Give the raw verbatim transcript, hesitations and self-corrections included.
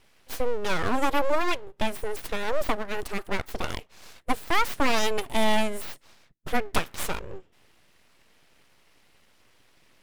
to know that are more like business terms that we're going to talk about today. The first one is production.